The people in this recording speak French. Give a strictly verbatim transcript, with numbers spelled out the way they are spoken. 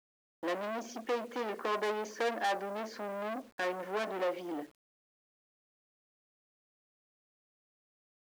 La municipalité de Corbeil-Essonnes a donné son nom à une voie de la ville.